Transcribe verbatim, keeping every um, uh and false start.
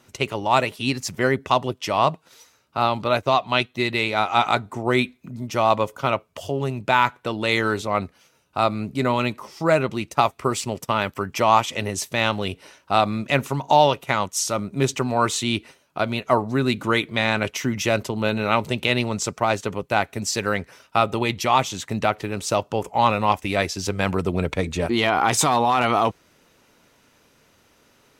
take a lot of heat. It's a very public job. Um, but I thought Mike did a, a a great job of kind of pulling back the layers on, um, you know, an incredibly tough personal time for Josh and his family. Um, and from all accounts, um, Mister Morrissey, I mean, a really great man, a true gentleman. And I don't think anyone's surprised about that, considering uh, the way Josh has conducted himself both on and off the ice as a member of the Winnipeg Jets. Yeah, I saw a lot of